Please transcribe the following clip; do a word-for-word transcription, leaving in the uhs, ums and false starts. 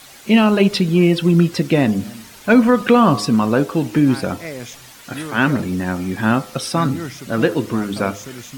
In our later years we meet again, over a glass in my local boozer. A family now you have, a son, a little bruiser.